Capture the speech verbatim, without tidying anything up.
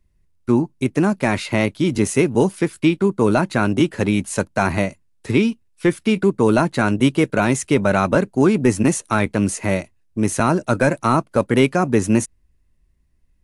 To, इतना cash है कि जिसे वो बावन तोला चांदी खरीद सकता है। थ्री, बावन तोला चांदी के प्राइस के बराबर कोई बिजनेस आइटम्स है। मिसाल, अगर आप कपड़े का बिजनेस